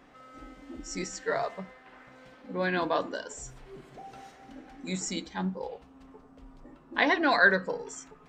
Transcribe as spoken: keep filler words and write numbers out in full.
See scrub. What do I know about this? U C Temple. I have no articles.